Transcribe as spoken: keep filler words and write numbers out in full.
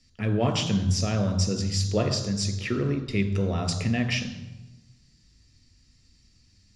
I watched him in silence as he spliced and securely taped the last connection.